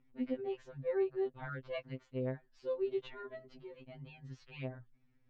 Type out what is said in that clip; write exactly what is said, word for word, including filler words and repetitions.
We could make some very good pyrotechnics there, so we determined to give the Indians a scare.